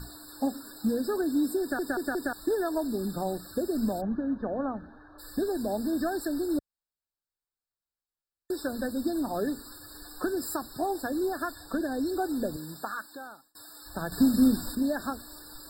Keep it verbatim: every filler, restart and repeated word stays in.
哦，耶穌嘅意思就就就就呢兩個門徒，你哋忘記咗啦，你哋忘記咗喺聖經上帝嘅應許，佢哋suppose喺呢一刻，佢哋係應該明白噶，但係偏偏呢一刻